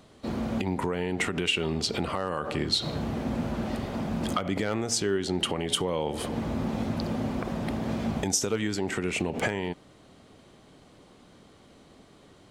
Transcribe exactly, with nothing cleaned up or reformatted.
ingrained traditions and hierarchies. I began this series in twenty twelve. Instead of using traditional pain,